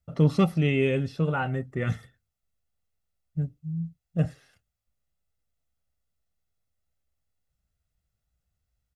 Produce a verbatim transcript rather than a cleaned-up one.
توصف لي الشغل على النت يعني.